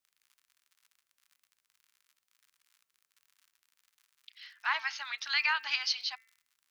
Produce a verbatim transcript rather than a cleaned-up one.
Ai, vai ser muito legal, daí a gente